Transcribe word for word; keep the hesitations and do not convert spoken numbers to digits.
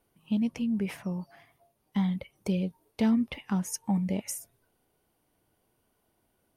anything before, and they dumped us on this.